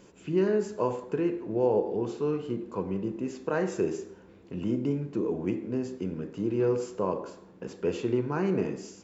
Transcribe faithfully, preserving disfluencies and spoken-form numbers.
Fears of trade war also hit commodities prices, leading to a weakness in materials stocks, especially miners.